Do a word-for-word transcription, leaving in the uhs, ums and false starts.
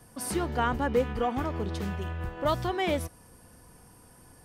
गाँ भाव ग्रहण कर प्रथमे